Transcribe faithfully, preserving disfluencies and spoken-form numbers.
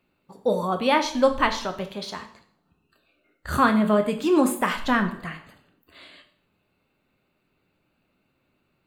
عقابیش لپش را بکشد. خانوادگی مستحجم بودند.